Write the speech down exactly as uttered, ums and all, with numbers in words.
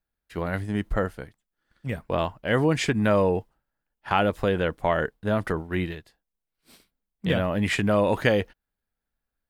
if you want everything to be perfect. Yeah. Well, everyone should know how to play their part. They don't have to read it. You yeah. know, and you should know, okay,